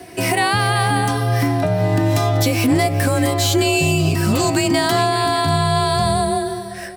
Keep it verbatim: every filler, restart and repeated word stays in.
těch nekonečných hlubinách.